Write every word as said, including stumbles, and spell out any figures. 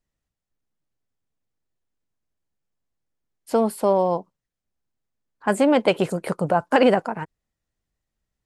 そうそう。初めて聞く曲ばっかりだから。